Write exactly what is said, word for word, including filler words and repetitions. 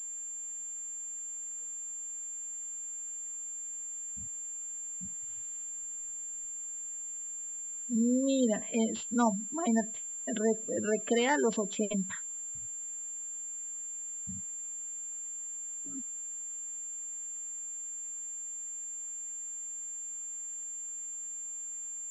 Mira, eh, no, imagínate, re, recrea los ochenta.